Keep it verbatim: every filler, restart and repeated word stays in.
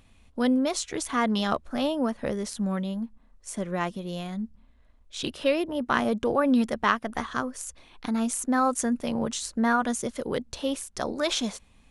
"When Mistress had me out playing with her this morning," said Raggedy Ann, "she carried me by a door near the back of the house, and I smelled something which smelled as if it would taste delicious.